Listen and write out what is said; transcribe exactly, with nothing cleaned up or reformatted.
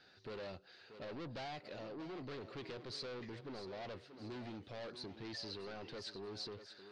But uh, uh, we're back. Uh, we want to bring a quick episode. There's been a lot of moving parts and pieces around Tuscaloosa.